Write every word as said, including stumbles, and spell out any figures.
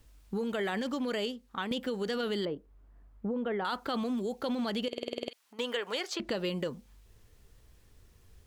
உங்கள் அணுகுமுறை அணிக்கு உதவவில்லை. உங்கள் ஆக்கமும் ஊக்கமும் அதிக நீங்கள் முயற்சிக்க வேண்டும்.